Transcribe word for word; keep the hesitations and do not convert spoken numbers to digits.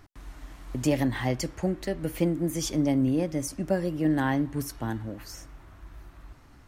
Deren Haltepunkte befinden sich in der Nähe des überregionalen Busbahnhofs.